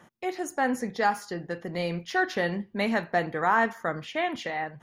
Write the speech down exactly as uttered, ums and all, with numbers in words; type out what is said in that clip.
It has been suggested that the name Churchin may have been derived from Shanshan,